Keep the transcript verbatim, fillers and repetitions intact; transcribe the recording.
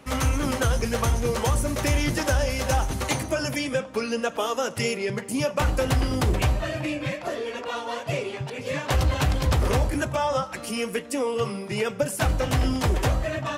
नागन वांगू मौसम तेरी जुदाई दा एक पल भी मैं भुल न पावां तेरियां मिठियां बातां नूं एक पल भी मैं भुल न पावां तेरियां मिठियां बातां नूं रोक न पावां अखियां विचों गम दियां बरसातां नूं।